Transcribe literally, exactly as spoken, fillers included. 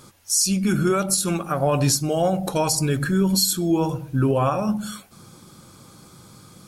Sie gehört zum Arrondissement Cosne-Cours-sur-Loire.